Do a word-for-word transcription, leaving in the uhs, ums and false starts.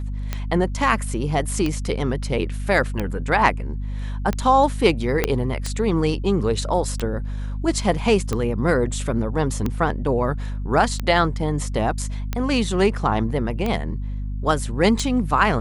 and the taxi had ceased to imitate Fafnir the dragon, a tall figure in an extremely English ulster, which had hastily emerged from the Remsen front door, rushed down ten steps, and leisurely climbed them again, was wrenching violently